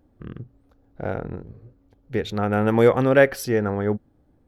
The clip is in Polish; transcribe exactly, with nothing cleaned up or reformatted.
wiesz, na, na, na moją anoreksję, na moją